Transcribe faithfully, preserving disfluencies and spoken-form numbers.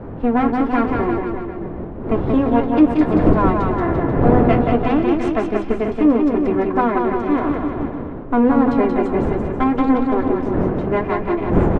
He went to help her. The heat would instantly stop, or that the bank expected his attendance would be required in town. Our military businesses added importance to their happiness.